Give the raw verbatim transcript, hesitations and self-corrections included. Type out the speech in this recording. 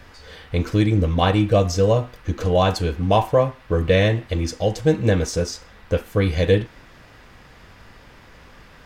including the mighty Godzilla, who collides with Mothra, Rodan, and his ultimate nemesis, the three-headed